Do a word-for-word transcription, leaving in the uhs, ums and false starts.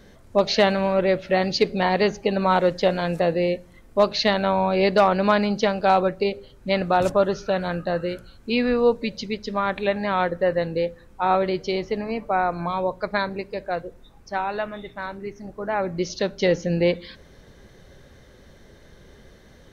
ఒక క్షణం రేపు ఫ్రెండ్షిప్ మ్యారేజ్ కింద మారొచ్చానంటది, ఒక క్షణం ఏదో అనుమానించాం కాబట్టి నేను బలపరుస్తానంటది. ఇవివో పిచ్చి పిచ్చి మాటలన్నీ ఆడుతుందండి. ఆవిడ చేసినవి మా ఒక్క ఫ్యామిలీకే కాదు, చాలామంది ఫ్యామిలీస్ని కూడా ఆవిడ డిస్టర్బ్ చేసింది.